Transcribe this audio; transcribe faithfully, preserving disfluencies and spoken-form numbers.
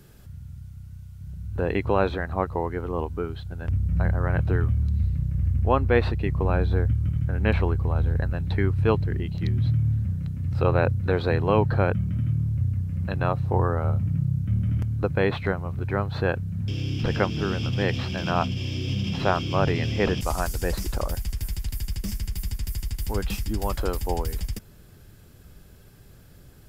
the equalizer in hardcore will give it a little boost, and then I, I run it through one basic equalizer, an initial equalizer, and then two filter E Qs, so that there's a low cut enough for uh, the bass drum of the drum set to come through in the mix and not sound muddy and hidden behind the bass guitar, which you want to avoid.